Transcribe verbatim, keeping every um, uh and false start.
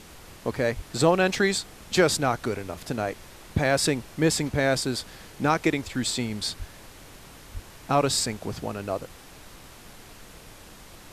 Okay, zone entries, just not good enough tonight. Passing, missing passes, not getting through seams, out of sync with one another.